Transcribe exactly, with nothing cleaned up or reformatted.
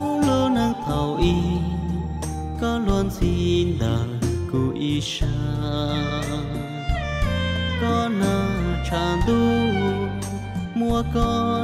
lô nang thầu y có luôn xin đời của y sa có na tràn du mua con